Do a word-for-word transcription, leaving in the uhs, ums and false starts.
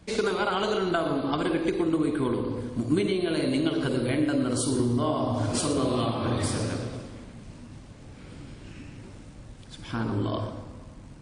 വേറെ ആളുകളുണ്ടാവും, അവരെ കെട്ടിക്കൊണ്ടുപോയിക്കോളൂ. മുഅ്മിനീങ്ങളെ നിങ്ങൾക്കത് വേണ്ടെന്ന് റസൂലുള്ളാഹി സ്വല്ലല്ലാഹു അലൈഹി വസല്ലം. സുബ്ഹാനല്ലാഹ്.